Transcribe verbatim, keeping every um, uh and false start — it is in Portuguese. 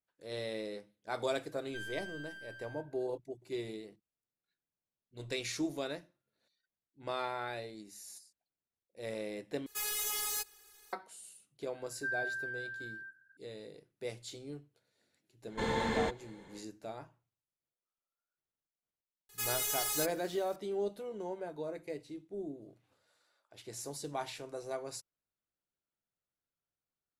É, agora que tá no inverno, né? É até uma boa, porque não tem chuva, né? Mas é, também Pacos, que é uma cidade também que é pertinho, que também é legal de visitar. Macacos. Na verdade, ela tem outro nome agora que é tipo. Acho que é São Sebastião das Águas.